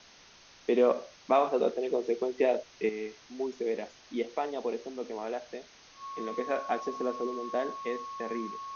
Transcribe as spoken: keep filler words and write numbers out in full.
pero vamos a tener consecuencias eh, muy severas. Y España, por ejemplo, que me hablaste, en lo que es acceso a la salud mental es terrible.